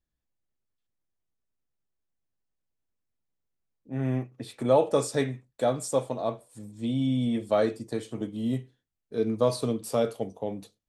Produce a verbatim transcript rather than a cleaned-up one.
Mm, Ich glaube, das hängt ganz davon ab, wie weit die Technologie in was für einem Zeitraum kommt.